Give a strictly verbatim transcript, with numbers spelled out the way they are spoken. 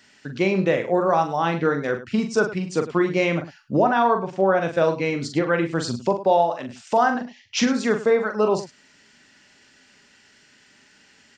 For game day, order online during their Pizza Pizza pregame, one hour before N F L games. Get ready for some football and fun. Choose your favorite little